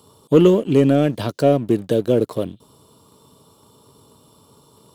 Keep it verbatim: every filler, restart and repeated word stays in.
ᱚᱞᱚᱜ ᱞᱮᱱᱟ ᱰᱷᱟᱠᱟ ᱵᱤᱨᱫᱟᱹᱜᱟᱲ ᱠᱷᱚᱱ᱾